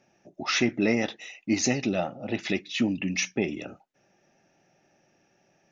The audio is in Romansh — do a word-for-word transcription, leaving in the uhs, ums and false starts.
Uschè bler es eir la reflecziun d'ün spejel.